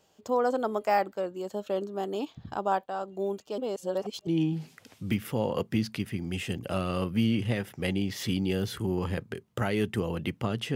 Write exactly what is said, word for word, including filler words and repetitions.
थोड़ा सा नमक ऐड कर दिया था फ्रेंड्स मैंने। अब आटा गूंद के Before a peacekeeping mission, uh, we have many seniors who have prior to our departure